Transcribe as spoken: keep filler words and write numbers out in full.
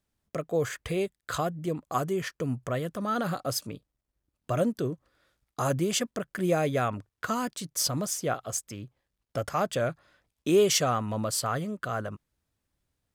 प्रकोष्ठे खाद्यम् आदेष्टुं प्रयतमानः अस्मि, परन्तु आदेशप्रक्रियायां काचित् समस्या अस्ति, तथा च एषा मम सायङ्कालं